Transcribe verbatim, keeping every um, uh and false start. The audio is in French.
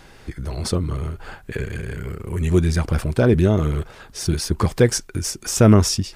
En somme, euh, euh, au niveau des aires préfrontales, eh bien, euh, ce, ce cortex s'amincit.